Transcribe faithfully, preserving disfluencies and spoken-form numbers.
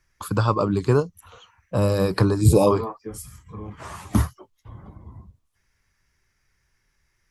في دهب قبل كده. آه كان لذيذ قوي.